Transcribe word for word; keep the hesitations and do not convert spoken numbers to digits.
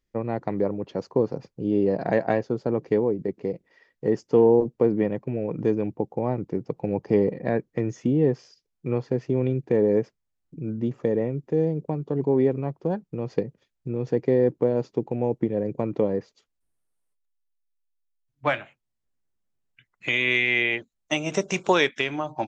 van a cambiar muchas cosas. Y a, a eso es a lo que voy, de que esto pues viene como desde un poco antes, ¿no? Como que eh, en sí es, no sé si un interés diferente en cuanto al gobierno actual, no sé, no sé qué puedas tú como opinar en cuanto a esto. Bueno, eh, en este tipo de temas, Juan